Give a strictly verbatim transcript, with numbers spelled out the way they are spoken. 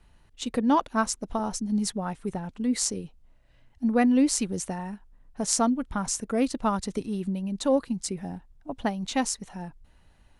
She could not ask the parson and his wife without Lucy, and when Lucy was there, her son would pass the greater part of the evening in talking to her or playing chess with her.